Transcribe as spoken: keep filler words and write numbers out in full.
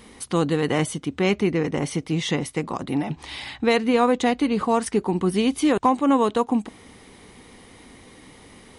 sto devedeset pete i devedeset šeste godine. Verdi je ove četiri horske kompozicije komponovao tokom